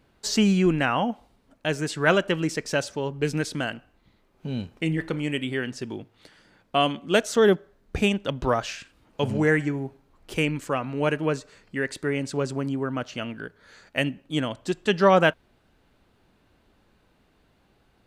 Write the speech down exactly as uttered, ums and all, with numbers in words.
see you now as this relatively successful businessman hmm. in your community here in Cebu. Um, let's sort of paint a brush of mm-hmm. where you came from, what it was, your experience was when you were much younger. And, you know, to, to draw that